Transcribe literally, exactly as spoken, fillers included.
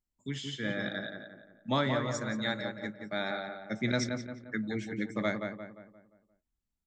فيهوش آه، ميه مثلا يعني او كده ف- ففي ناس ما بتحبوش في الاير فراير.